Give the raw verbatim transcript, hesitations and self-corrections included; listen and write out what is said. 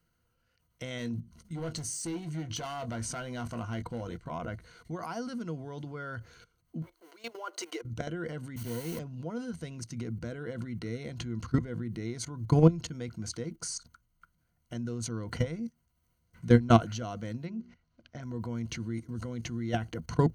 and you want to save your job by signing off on a high quality product. Where I live in a world where we want to get better every day, and one of the things to get better every day and to improve every day is we're going to make mistakes, and those are okay. They're not job ending, and we're going to re- we're going to react appropriately